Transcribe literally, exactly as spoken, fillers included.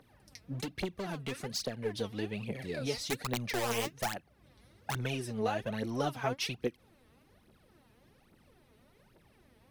the people have different standards of living here. Yes, yes you can enjoy that amazing life, and I love how cheap it